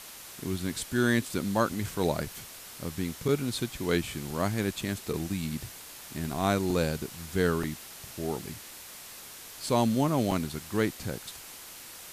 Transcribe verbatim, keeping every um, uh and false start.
It was an experience that marked me for life, of being put in a situation where I had a chance to lead, and I led very poorly. Psalm one oh one is a great text.